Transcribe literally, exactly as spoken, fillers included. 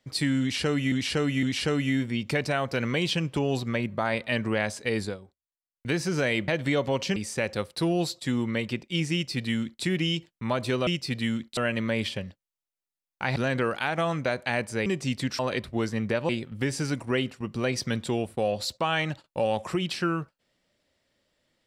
to show you, show you, show you the cutout animation tools made by Andreas Ezo. This is a heavy opportunity set of tools to make it easy to do two D, modular to do animation. I have a Blender add-on that adds a Unity tutorial it was in development. This is a great replacement tool for spine or creature.